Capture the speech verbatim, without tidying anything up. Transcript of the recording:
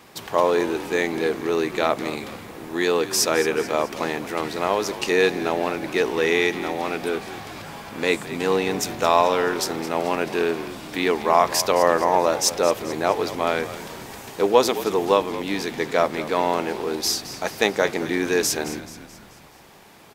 It's probably the thing that really got me real excited about playing drums. And I was a kid and I wanted to get laid and I wanted to make millions of dollars and I wanted to be a rock star and all that stuff. I mean, that was my, it wasn't for the love of music that got me going. It was, I think I can do this, and